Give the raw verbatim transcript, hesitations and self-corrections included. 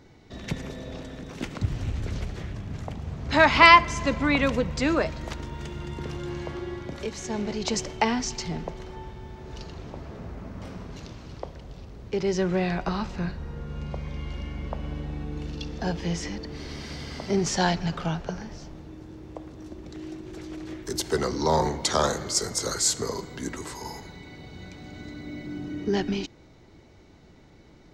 Perhaps the breeder would do it. If somebody just asked him. It is a rare offer. A visit inside Necropolis. It's been a long time since I smelled beautiful. Let me